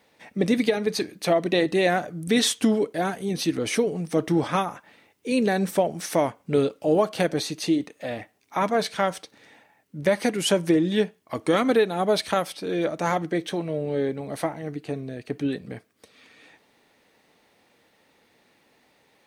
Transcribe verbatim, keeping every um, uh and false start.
Men det vi gerne vil tage op i dag, det er, hvis du er i en situation, hvor du har en eller anden form for noget overkapacitet af arbejdskraft, hvad kan du så vælge at gøre med den arbejdskraft? Og der har vi begge to nogle, nogle erfaringer, vi kan, kan byde ind med.